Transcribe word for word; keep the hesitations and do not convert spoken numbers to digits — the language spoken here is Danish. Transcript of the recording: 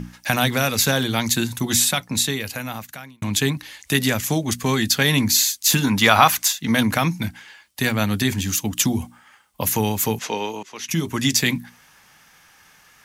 Han har ikke været der særlig lang tid. Du kan sagtens se, at han har haft gang i nogle ting. Det, de har fokus på i træningstiden, de har haft imellem kampene, det har været noget defensiv struktur. Og få, få, få, få styr på de ting.